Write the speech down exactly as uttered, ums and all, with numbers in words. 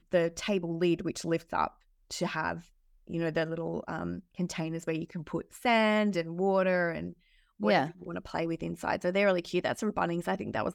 the table lid, which lifts up to have, you know, the little um, containers where you can put sand and water and whatever yeah. you want to play with inside. So they're really cute. That's from Bunnings. I think that was